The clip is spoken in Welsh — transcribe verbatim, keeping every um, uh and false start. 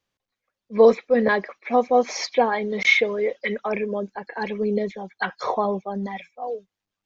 Fodd bynnag, profodd straen y sioe yn ormod ac arweinyddodd at chwalfa nerfol.